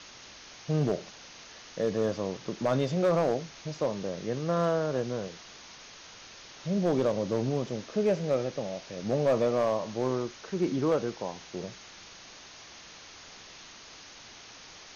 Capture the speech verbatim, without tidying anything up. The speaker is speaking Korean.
행복에 대해서 또 많이 생각을 하고 했었는데, 옛날에는 행복이란 거 너무 좀 크게 생각을 했던 것 같아요. 뭔가 내가 뭘 크게 이뤄야 될 것 같고,